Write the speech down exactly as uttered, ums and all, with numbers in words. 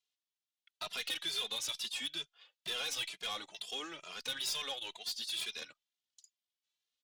Après quelques heures d'incertitude, Pérez récupéra le contrôle, rétablissant l'ordre constitutionnel.